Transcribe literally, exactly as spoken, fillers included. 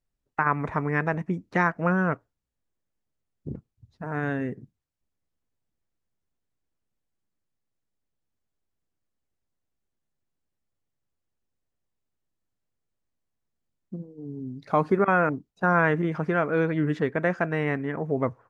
ตามมาทำงานได้นะพี่ยากมากใช่อืมเขาคิดว่าใช่พี่เขาคิดว่าเอออยู่เฉยๆก็ได้คะแนนเนี้ยโอ้โหแบบ